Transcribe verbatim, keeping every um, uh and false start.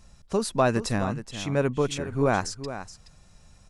Close by the town, she met a butcher who asked,